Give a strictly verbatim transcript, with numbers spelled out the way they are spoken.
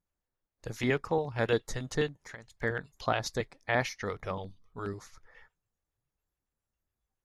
The vehicle had a tinted, transparent plastic "Astrodome" roof.